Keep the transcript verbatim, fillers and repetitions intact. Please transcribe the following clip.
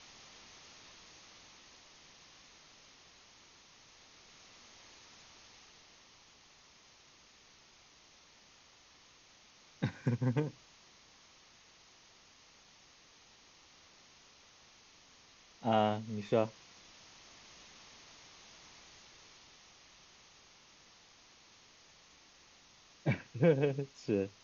啊，你说。是。